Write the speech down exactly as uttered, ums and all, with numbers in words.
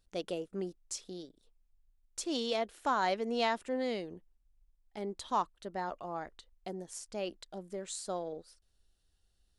They gave me tea. Tea at five in the afternoon, and talked about art and the state of their souls.